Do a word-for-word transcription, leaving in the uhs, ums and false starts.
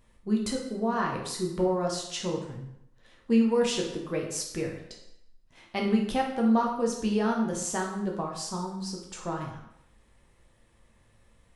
We took wives who bore us children. We worshipped the Great Spirit. And we kept the Maquas beyond the sound of our songs of triumph.